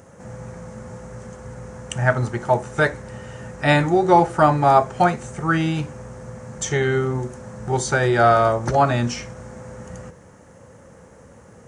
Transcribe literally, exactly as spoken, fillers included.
It happens to be called thick. And we'll go from uh, zero point three to, we'll say, uh, one inch.